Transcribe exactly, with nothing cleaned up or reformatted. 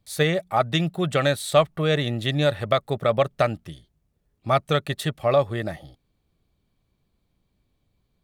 ସେ ଆଦିଙ୍କୁ ଜଣେ software engineer ହେବାକୁ ପ୍ରବର୍ତ୍ତାନ୍ତି, ମାତ୍ର କିଛି ଫଳ ହୁଏ ନାହିଁ ।